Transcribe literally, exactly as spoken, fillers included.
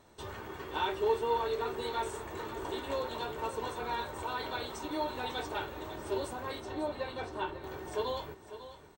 表情は歪んでいます。にびょうになったその差が、さあ今いちびょうになりました。その差がいちびょうになりました。その